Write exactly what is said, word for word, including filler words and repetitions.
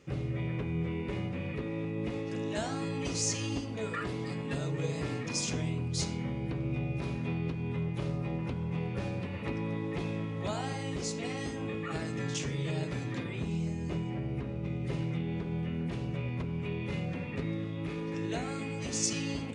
lonely singer with the strings. Wise men by the tree evergreen. The lonely singer.